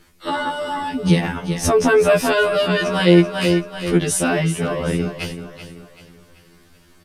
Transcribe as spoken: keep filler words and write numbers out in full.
Uh, yeah. Sometimes I felt a little bit like, like criticized or like